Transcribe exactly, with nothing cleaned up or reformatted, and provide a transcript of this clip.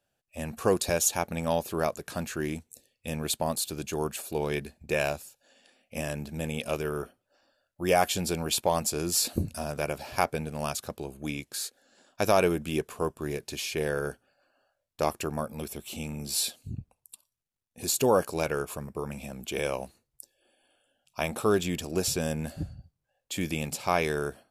and protests happening all throughout the country in response to the George Floyd death, and many other reactions and responses uh, that have happened in the last couple of weeks, I thought it would be appropriate to share Doctor Martin Luther King's historic letter from a Birmingham jail. I encourage you to listen to the entire